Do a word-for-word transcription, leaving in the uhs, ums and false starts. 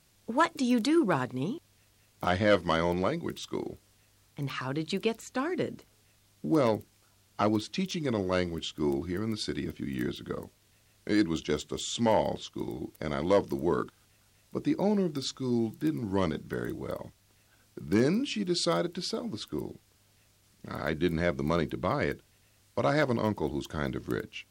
What do you do, Rodney? I have my own language school. And how did you get started? Well, I was teaching in a language school here in the city a few years ago. It was just a small school, and I loved the work, but the owner of the school didn't run it very well. Then she decided to sell the school. I didn't have the money to buy it, but I have an uncle who's kind of rich,